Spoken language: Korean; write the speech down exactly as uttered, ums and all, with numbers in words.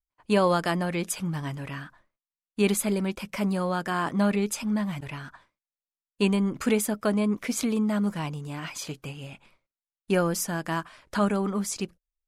여호와가 너를 책망하노라. 예루살렘을 택한 여호와가 너를 책망하노라. 이는 불에서 꺼낸 그슬린 나무가 아니냐 하실 때에 여호수아가 더러운 옷을 입고